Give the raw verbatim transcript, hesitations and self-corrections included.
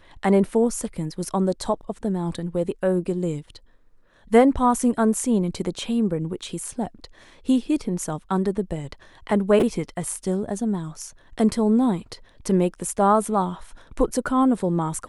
and in four seconds was on the top of the mountain where the ogre lived. Then, passing unseen into the chamber in which he slept, he hid himself under the bed, and waited as still as a mouse, until night, to make the stars laugh, puts a carnival mask